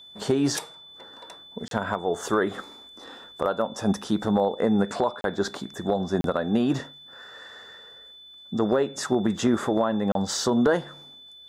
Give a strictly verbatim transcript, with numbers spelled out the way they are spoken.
keys, which I have all three, but I don't tend to keep them all in the clock. I just keep the ones in that I need. The weights will be due for winding on Sunday,